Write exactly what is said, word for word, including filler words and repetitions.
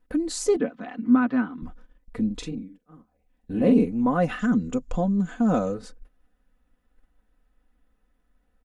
Consider then, madame, continued I, laying my hand upon hers,